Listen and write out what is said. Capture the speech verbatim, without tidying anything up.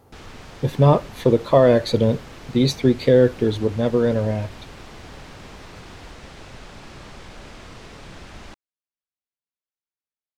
If not for the car accident, these three characters would never interact.